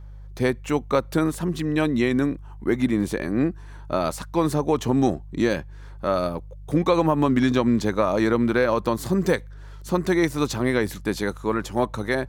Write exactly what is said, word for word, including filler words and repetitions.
대쪽 같은 삼십 년 예능 외길 인생, 아, 사건 사고 전무, 예, 아, 공과금 한번 밀린 점 제가 여러분들의 어떤 선택 선택에 있어서 장애가 있을 때 제가 그거를 정확하게